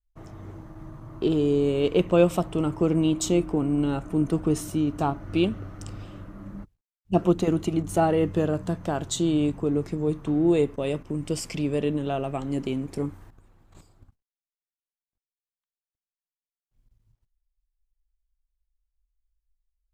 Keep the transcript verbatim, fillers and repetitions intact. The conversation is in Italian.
e, e poi ho fatto una cornice con appunto questi tappi da poter utilizzare per attaccarci quello che vuoi tu e poi appunto scrivere nella lavagna dentro.